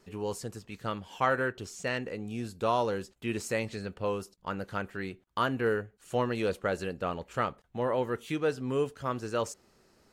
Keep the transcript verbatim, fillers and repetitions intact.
individuals since it's become harder to send and use dollars due to sanctions imposed on the country under former U S President Donald Trump. Moreover, Cuba's move comes as El